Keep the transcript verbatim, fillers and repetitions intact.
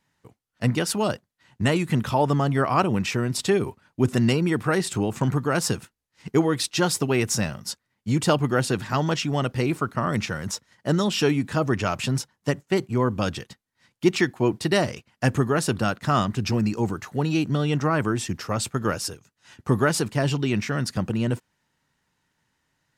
And guess what? Now you can call them on your auto insurance too with the Name Your Price tool from Progressive. It works just the way it sounds. You tell Progressive how much you want to pay for car insurance, and they'll show you coverage options that fit your budget. Get your quote today at Progressive dot com to join the over twenty-eight million drivers who trust Progressive. Progressive Casualty Insurance Company and